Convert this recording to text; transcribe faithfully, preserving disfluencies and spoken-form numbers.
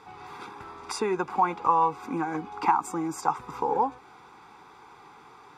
to the point of, you know, counselling and stuff before.